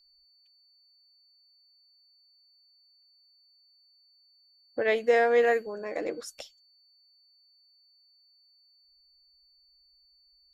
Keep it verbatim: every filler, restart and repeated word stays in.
Por ahí debe haber alguna, hágale busque.